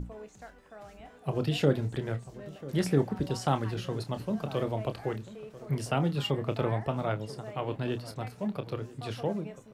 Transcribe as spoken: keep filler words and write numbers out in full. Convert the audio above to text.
А вот еще один пример. Если вы купите самый дешевый смартфон, который вам подходит, не самый дешевый, который вам понравился, а вот найдете смартфон, который дешевый,